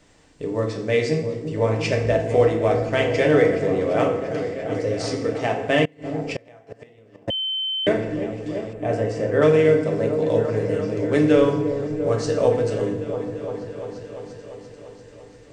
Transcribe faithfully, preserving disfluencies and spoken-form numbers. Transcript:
It works amazing. If you want to check that forty watt crank generator video out with a super cap bank, check out the video. As I said earlier, the link will open in a little window. Once it opens, it'll